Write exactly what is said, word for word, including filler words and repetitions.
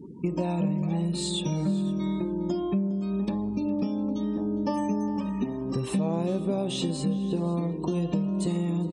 that I missed her. The fire brushes the dark with a dance.